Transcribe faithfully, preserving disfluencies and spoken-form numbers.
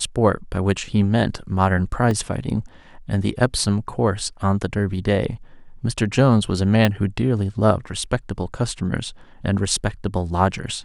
sport, by which he meant modern prize fighting, and the Epsom course on the Derby day. Mister Jones was a man who dearly loved respectable customers and respectable lodgers.